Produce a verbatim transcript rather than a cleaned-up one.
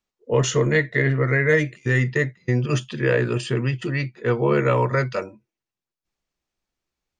Oso nekez berreraiki daiteke industria edo zerbitzurik egoera horretan.